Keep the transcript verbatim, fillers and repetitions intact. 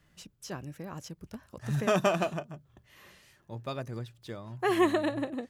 쉽지 않으세요? 아재보다? 어떠세요? 오빠가 되고 싶죠. 음.